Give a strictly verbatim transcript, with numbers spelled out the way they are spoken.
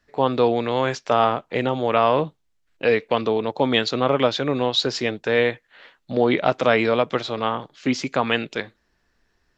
Cuando uno está enamorado, eh, cuando uno comienza una relación, uno se siente muy atraído a la persona físicamente.